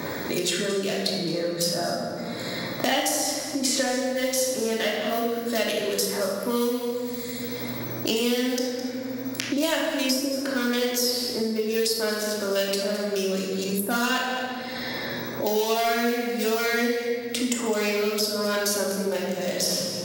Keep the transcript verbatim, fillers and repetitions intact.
it's really up to you. So that's the start of this, and I hope that it was helpful. And yeah, please leave comments and video responses below telling me what you thought or your tutorials on something like this.